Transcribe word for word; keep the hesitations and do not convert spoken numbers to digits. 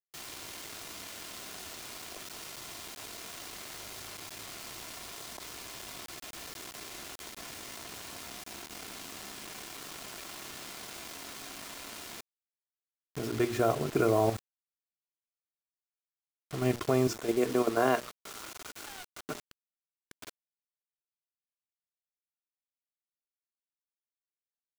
There's a big shot. Look at it all. How many planes did they get doing that?